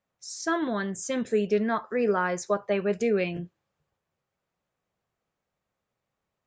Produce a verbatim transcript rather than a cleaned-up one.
Someone simply did not realize what they were doing.